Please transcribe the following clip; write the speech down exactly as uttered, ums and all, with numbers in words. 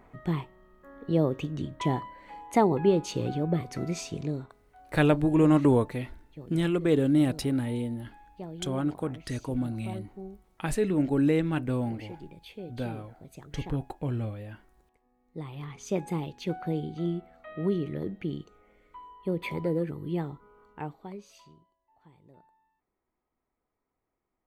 拜，又听nhìn着在我面前有满足的喜乐。Kalabuglo nodwoke, nyalo bedo ni atin ahinya, to an kod teko mang'eny. Aseluongo le madongo, dhao, to pok oloya. 来啊，现在就可以因无与伦比、又全能的荣耀而欢喜快乐。